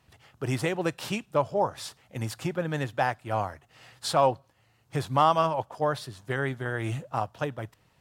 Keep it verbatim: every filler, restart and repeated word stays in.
But he's able to keep the horse, and he's keeping him in his backyard. So his mama, of course, is very, very, uh, played by